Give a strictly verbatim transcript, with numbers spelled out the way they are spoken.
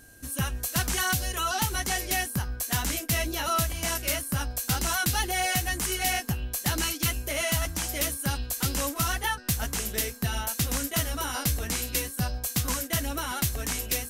Hunda nama koningeesa, hunda nama koningeesa.